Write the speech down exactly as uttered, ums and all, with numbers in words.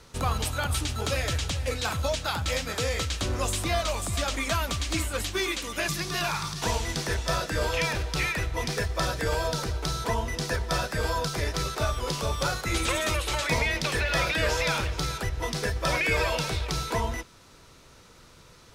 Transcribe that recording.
Va a mostrar su poder en la J M D. Los cielos se abrirán y su espíritu descenderá. Ponte pa' Dios, ponte pa' Dios, ponte pa' Dios, que Dios está puesto pa' ti. Todos los movimientos de la iglesia, ponte pa' Dios.